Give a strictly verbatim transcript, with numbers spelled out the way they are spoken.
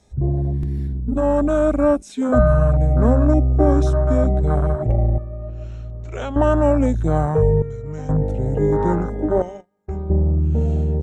Non è razionale, non lo puoi spiegare. Tremano le gambe mentre ride il cuore.